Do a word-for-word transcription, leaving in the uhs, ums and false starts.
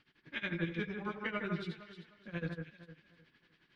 and it didn't work out as, as